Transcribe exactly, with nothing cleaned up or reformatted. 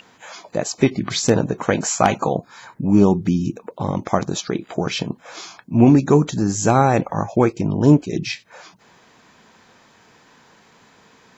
That's fifty percent of the crank cycle will be um, part of the straight portion. When we go to design our Huygens linkage,